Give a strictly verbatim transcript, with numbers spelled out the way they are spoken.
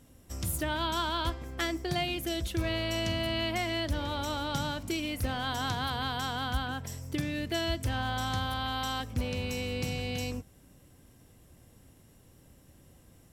Star and blaze a trail of desire through the darkness.